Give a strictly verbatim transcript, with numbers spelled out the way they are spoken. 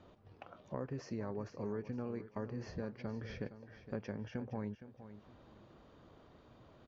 Artesia was originally Artesia Junction, a junction point.